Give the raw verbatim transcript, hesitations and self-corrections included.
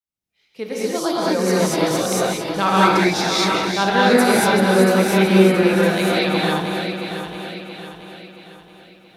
Okay, this is what, like, real real families like, not like not everyone's gonna have those, like, really, really, like, you know